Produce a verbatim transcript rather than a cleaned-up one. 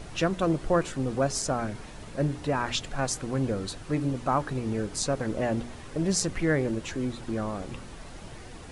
jumped on the porch from the west side, and dashed past the windows, leaving the balcony near its southern end and disappearing in the trees beyond.